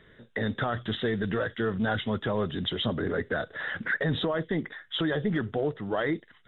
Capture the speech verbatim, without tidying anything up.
and talk to, say, the director of national intelligence or somebody like that. And so I think, so I think you're both right.